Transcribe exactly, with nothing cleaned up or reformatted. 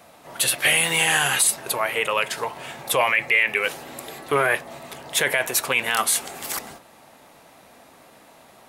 which is a pain in the ass. That's why I hate electrical. That's why I'll make Dan do it. So anyway, check out this clean house.